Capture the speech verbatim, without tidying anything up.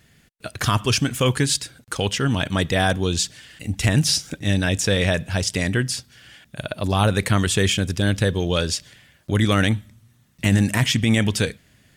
accomplishment-focused culture. My my dad was intense, and I'd say had high standards. Uh, a lot of the conversation at the dinner table was, what are you learning? And then actually being able to